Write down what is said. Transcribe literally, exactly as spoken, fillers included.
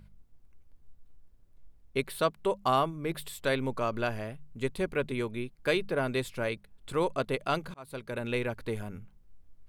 ਇੱਕ ਸਭ ਤੋਂ ਆਮ ਮਿਕਸਡ ਸਟਾਈਲ ਮੁਕਾਬਲਾ ਹੈ ਜਿੱਥੇ ਪ੍ਰਤੀਯੋਗੀ ਕਈ ਤਰ੍ਹਾਂ ਦੇ ਸਟ੍ਰਾਈਕ, ਥ੍ਰੋ ਅਤੇ ਅੰਕ ਹਾਸਲ ਕਰਨ ਲਈ ਰੱਖਦੇ ਹਨ।